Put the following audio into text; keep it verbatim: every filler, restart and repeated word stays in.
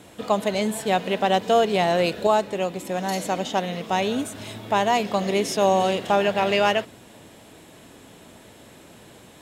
Conferencia preparatoria de cuatro que se van a desarrollar en el país para el Congreso Pablo Carlevaro.